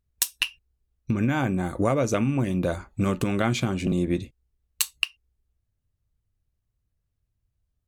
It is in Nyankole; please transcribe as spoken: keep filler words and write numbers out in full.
munana wabazamu mwenda notunga nshanju n'ibiri.